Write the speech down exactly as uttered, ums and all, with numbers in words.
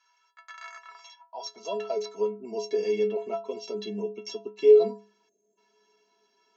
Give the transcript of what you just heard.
Aus Gesundheitsgründen musste er jedoch nach Konstantinopel zurückkehren.